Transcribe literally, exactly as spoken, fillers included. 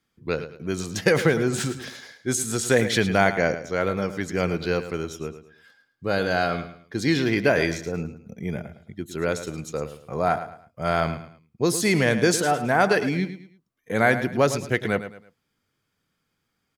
But this is different. This is this is a sanctioned knockout, so I don't know if he's going to jail for this one. But um, because usually he does, he's done, you know, he gets arrested and stuff a lot. Um, we'll see, man. This uh, now that you and I wasn't picking up